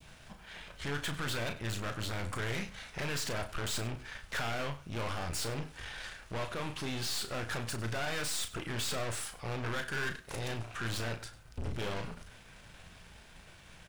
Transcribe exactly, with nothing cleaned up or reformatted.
Here to present is Representative Gray and his staff person, Kyle Johansson. Welcome. Please uh, come to the dais, put yourself on the record, and present the bill.